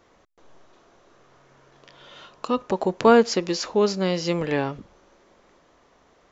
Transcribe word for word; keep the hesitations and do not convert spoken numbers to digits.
как покупается бесхозная земля